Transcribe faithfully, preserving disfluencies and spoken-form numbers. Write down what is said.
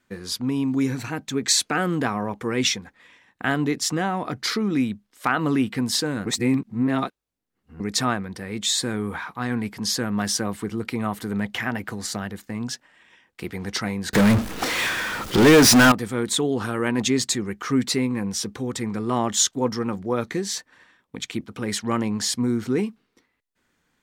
mean we have had to expand our operation, and it's now a truly family concern. Retirement age, so I only concern myself with looking after the mechanical side of things, keeping the trains going. Liz now devotes all her energies to recruiting and supporting the large squadron of workers, which keep the place running smoothly.